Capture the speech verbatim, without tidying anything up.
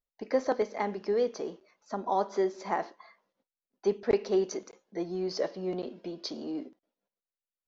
Because of its ambiguity, some authors have deprecated the use of unit B T U.